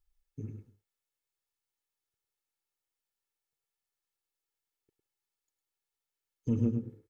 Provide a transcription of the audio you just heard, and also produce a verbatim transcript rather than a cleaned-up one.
Hımm. Hı hı.